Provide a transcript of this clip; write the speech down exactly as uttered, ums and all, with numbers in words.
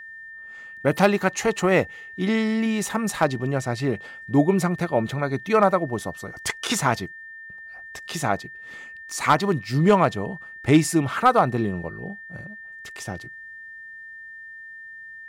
메탈리카 최초의 일, 이, 삼, 사 집은요 사실 녹음 상태가 엄청나게 뛰어나다고 볼 수 없어요. 특히 사 집. 특히 사 집. 사 집은 유명하죠. 베이스음 하나도 안 들리는 걸로. 특히 사 집.